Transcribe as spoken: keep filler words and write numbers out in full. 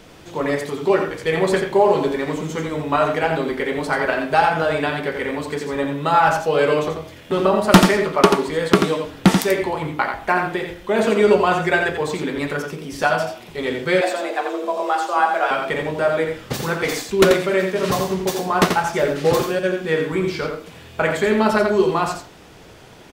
con estos golpes. Tenemos el coro, donde tenemos un sonido más grande, donde queremos agrandar la dinámica, queremos que suene más poderoso. Nos vamos al centro para producir el sonido seco, impactante, con el sonido lo más grande posible, mientras que quizás en el verso necesitamos un poco más suave, pero queremos darle una textura diferente. Nos vamos un poco más hacia el borde del, del rim shot para que suene más agudo, más